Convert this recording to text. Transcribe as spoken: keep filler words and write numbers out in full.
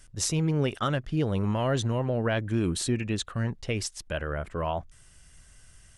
The seemingly unappealing Mars Normal Ragu suited his current tastes better after all.